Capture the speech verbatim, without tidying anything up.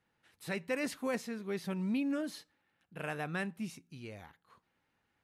Entonces hay tres jueces, güey, son Minos, Radamantis y Eaco.